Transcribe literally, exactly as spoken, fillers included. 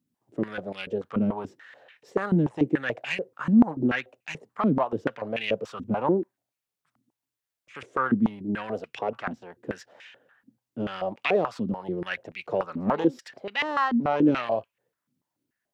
from Living Legends, but I was standing there thinking, like, I, I don't like, I probably brought this up on many episodes, but I don't prefer to be known as a podcaster because um, I also don't even like to be called an artist. Too bad. I know.